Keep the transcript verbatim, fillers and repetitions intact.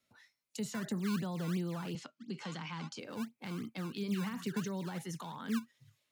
to start to rebuild a new life because I had to. And, and, and you have to because your old life is gone.